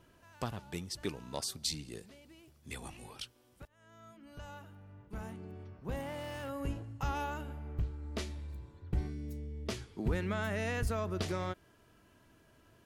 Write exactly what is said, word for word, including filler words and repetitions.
Parabéns pelo nosso dia, meu amor. When my hair's all but gone.